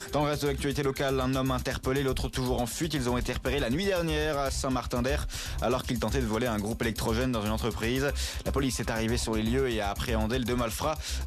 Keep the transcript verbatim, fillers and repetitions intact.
Dans le reste de l'actualité locale, un homme interpellé, l'autre toujours en fuite. Ils ont été repérés la nuit dernière à Saint-Martin-d'Air alors qu'ils tentaient de voler un groupe électrogène dans une entreprise. La police est arrivée sur les lieux et a appréhendé le deux malfrats.